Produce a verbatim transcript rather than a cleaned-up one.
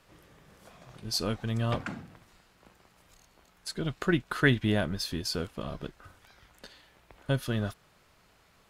This opening up. It's got a pretty creepy atmosphere so far, but hopefully enough